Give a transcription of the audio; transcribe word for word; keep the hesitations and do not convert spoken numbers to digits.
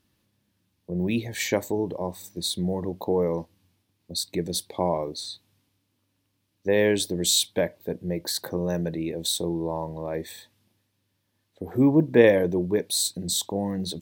when we have shuffled off this mortal coil, must give us pause. There's the respect that makes calamity of so long life. For who would bear the whips and scorns of